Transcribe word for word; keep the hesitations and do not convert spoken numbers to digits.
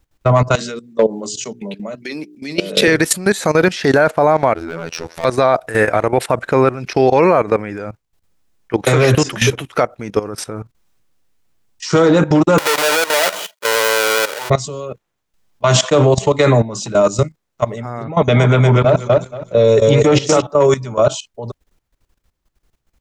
Avantajlarının da olması çok normal. Münih, Münih ee, çevresinde sanırım şeyler falan vardı değil mi? Çok fazla e, araba fabrikalarının çoğu oralarda mıydı? Yoksa evet. Stutt- Stuttgart mıydı orası? Şöyle burada B M W var. Ee, ondan sonra başka Volkswagen olması lazım. Tam emin değilim ama B M W var. Ee, Ingolstadt Audi var. O da